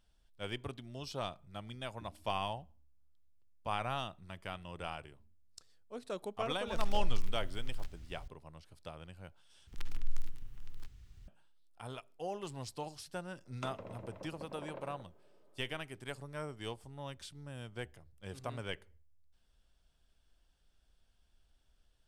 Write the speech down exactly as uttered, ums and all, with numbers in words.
Δηλαδή προτιμούσα να μην έχω να φάω παρά να κάνω ωράριο. Όχι, το ακούω πάρα πολύ. Απλά ήμουν μόνος μου, εντάξει, δεν είχα παιδιά προφανώς και αυτά, δεν είχα... Αλλά όλος μου ο στόχος ήταν να, να πετύχω αυτά τα δύο πράγματα. Και έκανα και τρία χρόνια ραδιόφωνο έξι με δέκα, επτά mm-hmm. με δέκα.